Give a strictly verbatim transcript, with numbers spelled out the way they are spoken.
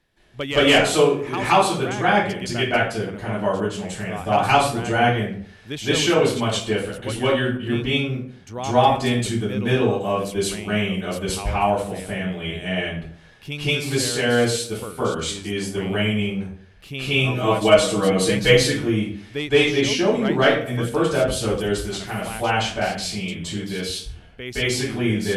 But yeah, but yeah so House, House of the Dragon, to get back to kind of our original train of thought, House of the Dragon, this show, this show is much different because what you're you're being dropped into the middle of this reign of this powerful family, and King Viserys the First is the reigning king of Westeros, and basically they, they show you right in the first episode there's this kind of flashback scene to this basically this